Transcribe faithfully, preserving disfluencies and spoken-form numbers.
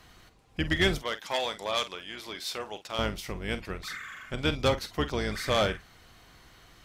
He begins by calling loudly, usually several times from the entrance, and then ducks quickly inside.